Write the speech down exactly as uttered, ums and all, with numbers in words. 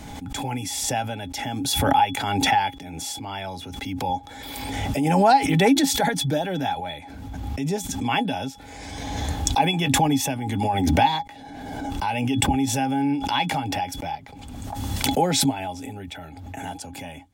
twenty-seven attempts for eye contact and smiles with people. And you know what? Your day just starts better that way. It just, mine does. I didn't get twenty-seven good mornings back. I didn't get twenty-seven eye contacts back or smiles in return, and that's okay.